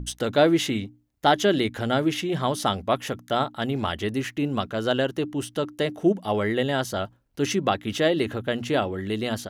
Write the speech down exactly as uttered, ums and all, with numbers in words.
पुस्तकाविशीं, ताच्या लेखनाविशीं हांव सांगपाक शकतां आनी म्हाजे दिश्टीन म्हाका जाल्यार तें पुस्तक तें खूब आवडलेलें आसा, तशीं बाकीच्याय लेखकांचीं आवडलेलीं आसा